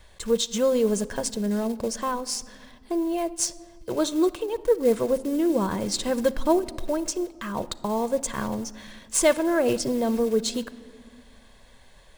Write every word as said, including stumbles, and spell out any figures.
to which Julia was accustomed in her uncle's house, and yet it was looking at the river with new eyes to have the poet pointing out all the towns, seven or eight in number, which he